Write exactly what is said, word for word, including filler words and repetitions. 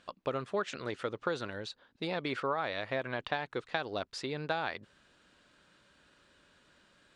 But unfortunately for the prisoners, the Abi Faria had an attack of catalepsy and died.